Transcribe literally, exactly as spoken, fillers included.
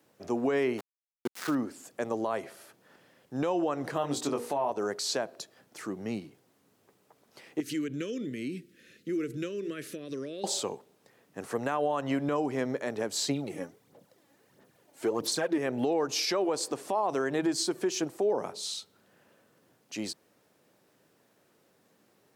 the way, the truth, and the life. No one comes to the Father except through me. If you had known me, you would have known my Father also. And from now on you know him and have seen him." Philip said to him, "Lord, show us the Father, and it is sufficient for us." Jesus